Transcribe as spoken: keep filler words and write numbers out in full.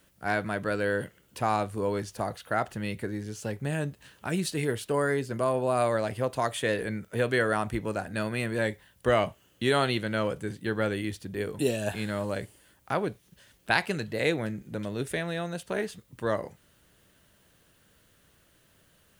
I have my brother Tav, who always talks crap to me because he's just like, man, I used to hear stories and blah, blah, blah. Or like he'll talk shit and he'll be around people that know me and be like, bro, you don't even know what this your brother used to do. Yeah. You know, like I would, back in the day when the Malou family owned this place, bro.